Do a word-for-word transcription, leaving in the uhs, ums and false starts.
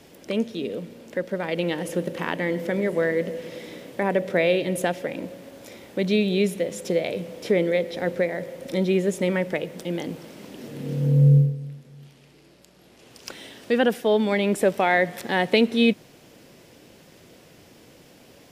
Thank you for providing us with a pattern from your word for how to pray in suffering. Would you use this today to enrich our prayer? In Jesus' name I pray, amen. We've had a full morning so far. Uh, thank you.